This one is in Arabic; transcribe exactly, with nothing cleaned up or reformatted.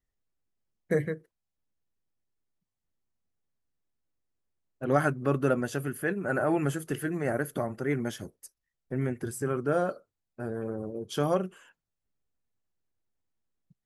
الواحد برضو لما شاف الفيلم، انا اول ما شفت الفيلم عرفته عن طريق المشهد. فيلم انترستيلر ده آه، اتشهر.